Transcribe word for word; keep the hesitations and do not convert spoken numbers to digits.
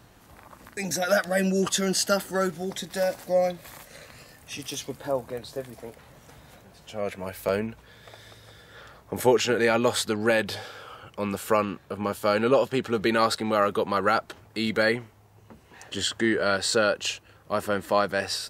things like that, rainwater and stuff, road water, dirt, grime. Should just repel against everything. To charge my phone. Unfortunately, I lost the red on the front of my phone. A lot of people have been asking where I got my wrap. eBay. Just uh, search iPhone five S